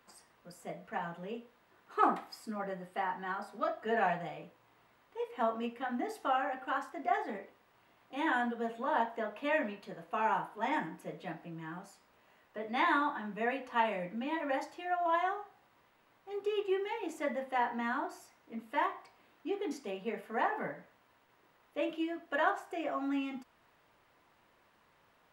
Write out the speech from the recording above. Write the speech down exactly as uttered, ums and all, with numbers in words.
was said proudly. "Humph!" snorted the fat mouse. "What good are they? They've helped me come this far across the desert. And with luck, they'll carry me to the far-off land," said Jumping Mouse. "But now I'm very tired. May I rest here a while?" "Indeed you may," said the fat mouse. "In fact, you can stay here forever." "Thank you, but I'll stay only until